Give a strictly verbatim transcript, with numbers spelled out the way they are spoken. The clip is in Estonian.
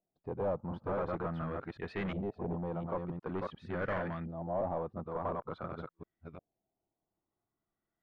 ja teadmust edasi kannavad, kes seni meil on kapitalism ja eraomand, nad tahavad saada seda.